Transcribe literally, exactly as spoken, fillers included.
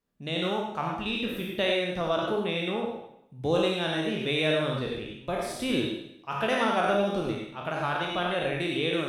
నేను complete fit అయ్యేంత వరకు నేను బౌలింగ్ అనేది వేయను అని చెప్పి. బట్ స్టిల్ అక్కడే మనకు అర్థమవుతుంది అక్కడ హార్దిక్ పాండ్యా రెడీ లేడు